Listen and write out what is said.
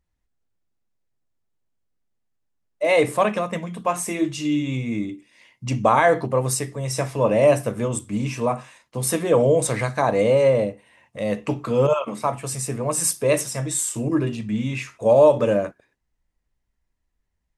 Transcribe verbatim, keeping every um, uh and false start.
É, e fora que lá tem muito passeio de, de barco pra você conhecer a floresta, ver os bichos lá. Então você vê onça, jacaré, é, tucano, sabe? Tipo assim, você vê umas espécies assim, absurdas de bicho, cobra.